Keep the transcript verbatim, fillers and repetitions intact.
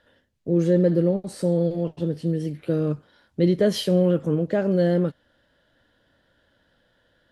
où je vais mettre de l'encens, je vais mettre une musique euh, méditation, je vais prendre mon carnet,